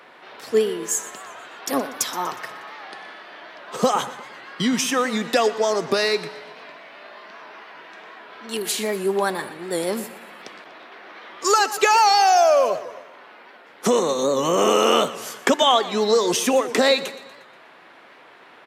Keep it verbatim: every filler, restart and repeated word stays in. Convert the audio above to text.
Please, don't talk. Ha! You sure you don't want to beg? You sure you want to live? Let's go! Huh? Come on, you little shortcake.